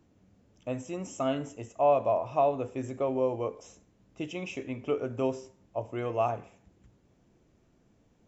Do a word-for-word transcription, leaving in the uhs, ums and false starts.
and since science is all about how the physical world works teaching should include a dose of real life